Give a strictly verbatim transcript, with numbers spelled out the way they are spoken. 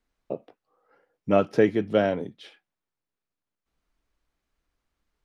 not take advantage.